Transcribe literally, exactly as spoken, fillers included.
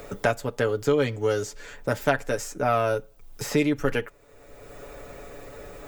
that's what they were doing, was the fact that uh, C D Projekt